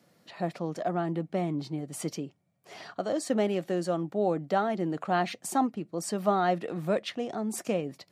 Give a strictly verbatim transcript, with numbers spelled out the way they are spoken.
hurtled around a bend near the city. Although so many of those on board died in the crash, some people survived virtually unscathed.